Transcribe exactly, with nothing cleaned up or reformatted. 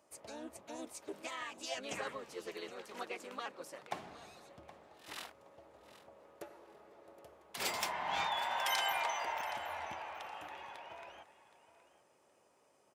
Да, детка! Не забудьте заглянуть в магазин Маркуса.